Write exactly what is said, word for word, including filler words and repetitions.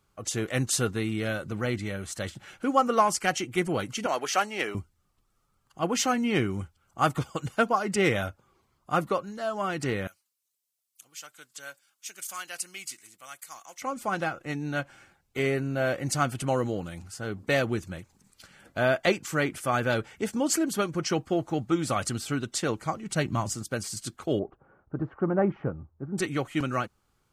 to enter the uh, the radio station. Who won the last gadget giveaway? Do you know, I wish I knew. I wish I knew. I've got no idea. I've got no idea. I wish I could uh, wish I could find out immediately, but I can't. I'll try and find out in uh, in uh, in time for tomorrow morning, so bear with me. Uh, eight four eight five oh. If Muslims won't put your pork or booze items through the till, can't you take Marks and Spencer's to court for discrimination? Isn't it your human right